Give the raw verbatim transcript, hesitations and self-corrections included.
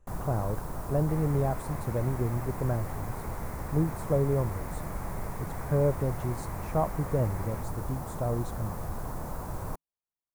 cloud, blending in the absence of any wind with the mountains, moved slowly onwards, its curved edges sharply bent against the deep starry sky.